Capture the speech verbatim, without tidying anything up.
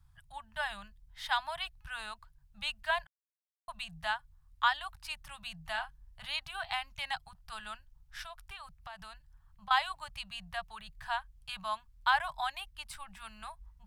উড্ডয়ন, সামরিক প্রয়োগ, বিজ্ঞান ও বিদ্যা, আলোকচিত্রবিদ্যা, রেডিও অ্যান্টেনা উত্তোলন, শক্তি উৎপাদন, বায়ুগতিবিদ্যা পরীক্ষা এবং আরও অনেক কিছুর জন্য